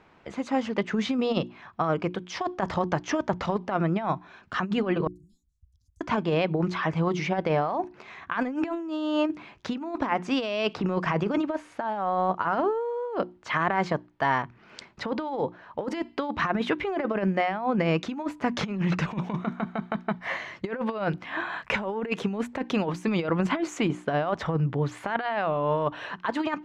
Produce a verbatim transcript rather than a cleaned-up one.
세차하실 때 조심히 어, 이렇게 또 추웠다 더웠다 추웠다 더웠다 하면요 감기 걸리고 따뜻하게 몸 잘 데워주셔야 돼요. 안은경님, 기모 바지에 기모 가디건 입었어요. 아우 잘하셨다. 저도 어제 또 밤에 쇼핑을 해버렸네요. 네, 기모 스타킹을 또 여러분 겨울에 기모 스타킹 없으면 여러분 살 수 있어요? 전 못 살아요. 아주 그냥